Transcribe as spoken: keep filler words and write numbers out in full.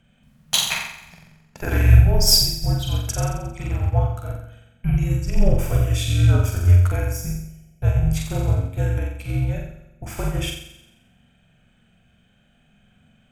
Tarehe mosi mwezi wa tano kila mwaka, dunia nzima hufanya sherehe ya wafanyakazi, na nchi kama Uganda na Kenya hufanya